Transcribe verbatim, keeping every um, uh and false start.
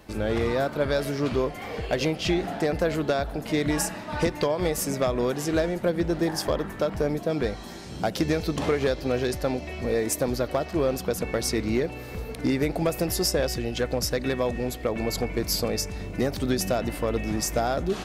Né? E aí, através do judô, a gente tenta ajudar com que eles retomem esses valores e levem para a vida deles fora do tatame também. Aqui dentro do projeto nós já estamos, é, estamos há quatro anos com essa parceria e vem com bastante sucesso. A gente já consegue levar alguns para algumas competições dentro do estado e fora do estado.